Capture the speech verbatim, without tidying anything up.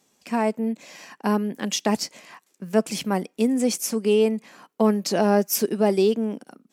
ähm, anstatt wirklich mal in sich zu gehen und äh, zu überlegen,